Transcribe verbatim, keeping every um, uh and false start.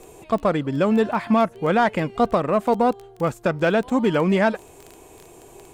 قطر باللون الأحمر، ولكن قطر رفضت واستبدلته بلونها